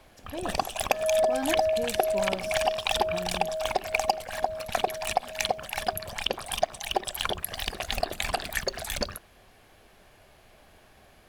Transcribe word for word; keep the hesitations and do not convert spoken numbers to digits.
piece. Well, the next piece was um,